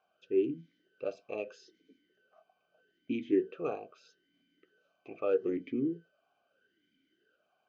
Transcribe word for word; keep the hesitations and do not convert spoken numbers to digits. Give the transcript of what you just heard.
three, that's x e to the two x divided by two